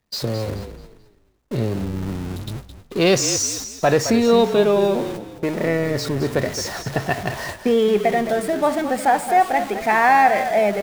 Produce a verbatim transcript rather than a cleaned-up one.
Sí. Eh, es parecido, pero tiene sus diferencias. Sí, pero entonces vos empezaste a practicar eh,